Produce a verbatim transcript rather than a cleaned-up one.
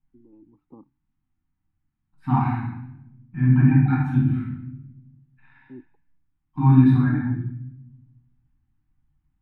المشترك. صح. انت كده واحد صفر. قول لي سؤال.